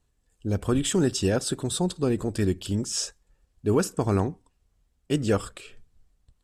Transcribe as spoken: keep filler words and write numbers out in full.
La production laitière se concentre dans les comtés de Kings, de Westmorland et d'York.